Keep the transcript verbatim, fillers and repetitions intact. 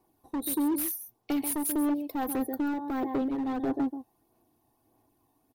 خصوص احساس یک تازه‌کار در بین نود